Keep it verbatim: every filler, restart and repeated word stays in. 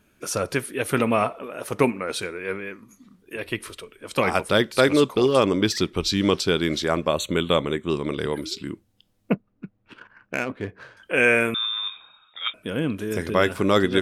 Altså, det, jeg føler mig for dum, når jeg ser det. Jeg, jeg, jeg kan ikke forstå det. Jeg forstår Ej, ikke, der er ikke, der er ikke noget kort. bedre end at miste et par timer til, at ens hjerne bare smelter, og man ikke ved, hvad man laver med sit liv. Ja, okay. Uh, ja, jamen, det, jeg kan det, bare ikke få nok af det